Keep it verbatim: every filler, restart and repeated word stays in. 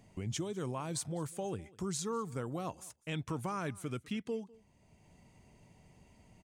to enjoy their lives more fully, preserve their wealth, and provide for the people